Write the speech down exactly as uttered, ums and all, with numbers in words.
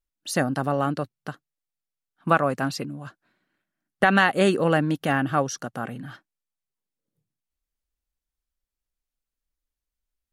Se on tavallaan totta. Varoitan sinua. Tämä ei ole mikään hauska tarina.